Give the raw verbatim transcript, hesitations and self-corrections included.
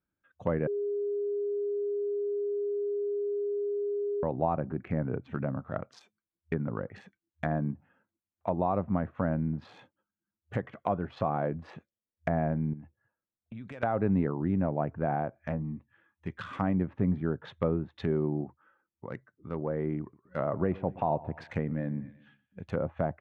quite a, a lot of good candidates for Democrats in the race. And a lot of my friends picked other sides, and you get out in the arena like that, and the kind of things you're exposed to, like the way uh, racial politics came in to affect